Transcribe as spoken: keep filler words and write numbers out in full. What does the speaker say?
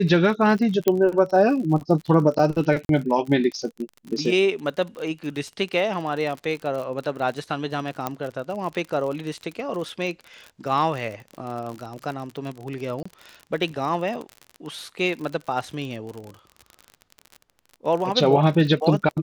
जगह कहाँ थी जो तुमने बताया, मतलब थोड़ा बता दो ताकि मैं ब्लॉग में लिख सकूं जैसे। ये मतलब एक डिस्ट्रिक्ट है हमारे यहाँ पे कर, मतलब राजस्थान में जहाँ मैं काम करता था वहाँ पे एक करौली डिस्ट्रिक्ट है और उसमें एक गांव है, गांव का नाम तो मैं भूल गया हूँ, बट एक गांव है उसके मतलब पास में ही है वो रोड। और वहाँ पे अच्छा, बहुत वहां पे जब तुम बहुत काम